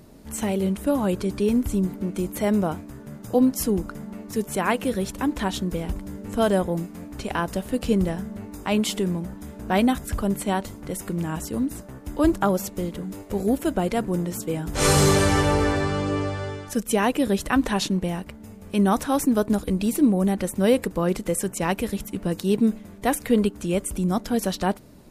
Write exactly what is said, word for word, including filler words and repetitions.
Zeilen für heute, den siebten Dezember. Umzug. Sozialgericht am Taschenberg. Förderung. Theater für Kinder. Einstimmung. Weihnachtskonzert des Gymnasiums. Und Ausbildung. Berufe bei der Bundeswehr. Sozialgericht am Taschenberg. In Nordhausen wird noch in diesem Monat das neue Gebäude des Sozialgerichts übergeben. Das kündigte jetzt die Nordhäuser Stadt